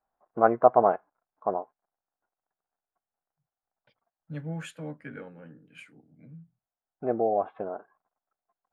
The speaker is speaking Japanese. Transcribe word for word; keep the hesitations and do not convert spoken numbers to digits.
成り立たないかな。寝坊したわけではないんでしょう。寝坊はしてない。